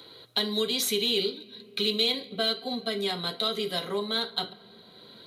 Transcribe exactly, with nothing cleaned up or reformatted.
En morir Ciril, Climent va acompanyar Metodi de Roma a